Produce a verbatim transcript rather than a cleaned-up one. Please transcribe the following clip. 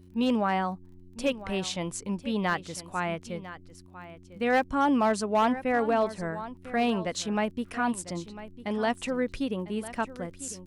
Meanwhile, take patience and be not disquieted. Thereupon Marzawan farewelled her, praying that she might be constant, and left her repeating these couplets.